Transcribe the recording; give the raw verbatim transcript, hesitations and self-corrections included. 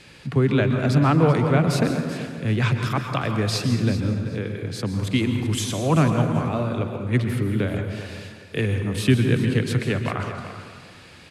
på et eller andet. Altså med andre ord, ikke være dig selv. Jeg har dræbt dig ved at sige et eller andet, øh, som måske enten kunne såre dig enormt meget, eller hvor du virkelig følte, at øh, når du siger det der, Michael, så kan jeg bare